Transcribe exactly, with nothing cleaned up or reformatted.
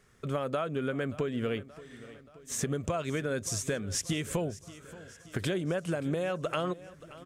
Notre vendeur ne l'a même pas livré. C'est même pas arrivé dans notre système, ce qui est faux. Fait que là, ils mettent la merde entre